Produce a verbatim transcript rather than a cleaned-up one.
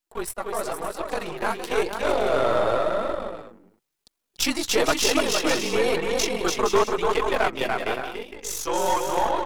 questa cosa molto carina che uh, ci diceva cinque prodotti che veramente sono